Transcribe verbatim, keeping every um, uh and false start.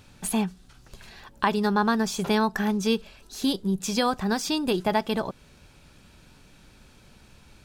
ません。ありのままの自然を感じ、非日常を楽しんでいただける